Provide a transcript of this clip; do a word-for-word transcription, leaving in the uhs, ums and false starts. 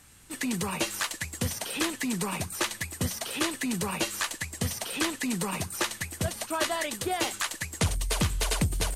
Be right. This can't be right. This can't be right. This can't be right. Let's try that again.